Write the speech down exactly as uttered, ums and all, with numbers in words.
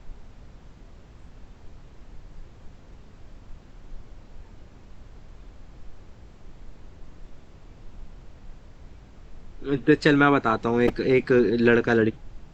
तो चल मैं बताता हूँ, एक एक लड़का लड़की